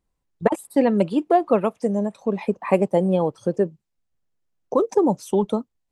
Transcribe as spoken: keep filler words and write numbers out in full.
بس لما جيت بقى جربت ان انا ادخل ح- حاجة تانية واتخطب، كنت مبسوطة.